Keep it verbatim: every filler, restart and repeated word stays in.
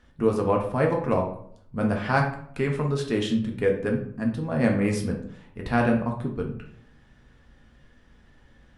It was about five o'clock when the hack came from the station to get them, and to my amazement, it had an occupant.